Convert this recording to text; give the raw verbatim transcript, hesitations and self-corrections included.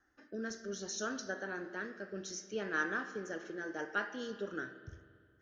Unes processons de tant en tant que consistien a anar fins al final del pati i tornar.